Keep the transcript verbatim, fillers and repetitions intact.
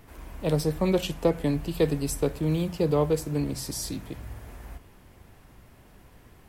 È la seconda città più antica degli Stati Uniti ad ovest del Mississippi.